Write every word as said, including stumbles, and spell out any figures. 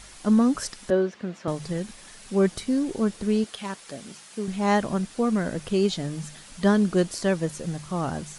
Amongst those consulted were two or three captains who had on former occasions done good service in the cause.